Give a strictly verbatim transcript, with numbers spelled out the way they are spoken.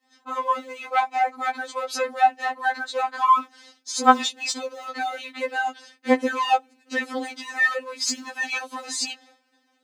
Records, website, redneck records dot com. Slash Beast with logo. You can uh, pick them up. Definitely do that. We've seen the video for the scene.